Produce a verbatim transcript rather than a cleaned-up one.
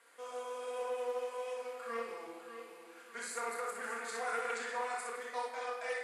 This is how it's going to be when you want to go out to the P O L A.